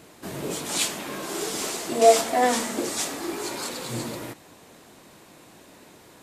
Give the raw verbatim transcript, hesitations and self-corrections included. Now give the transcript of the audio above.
Y ya está.